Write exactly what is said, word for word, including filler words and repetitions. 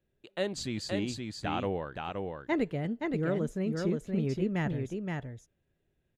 N C C dot org. And again, and again, you're listening you're to listening Community, to Matters. Community Matters.